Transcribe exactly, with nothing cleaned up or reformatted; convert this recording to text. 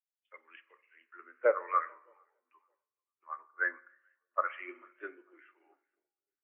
estamos dispostos a implementar ao largo do, do, do ano que ven para seguir mantendo pois, o,